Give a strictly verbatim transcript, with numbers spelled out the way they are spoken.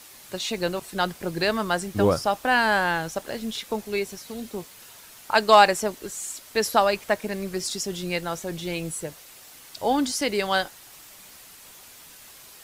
tá chegando ao final do programa, mas então Boa. só pra, só pra gente concluir esse assunto, agora, se o pessoal aí que tá querendo investir seu dinheiro na nossa audiência, onde seriam a,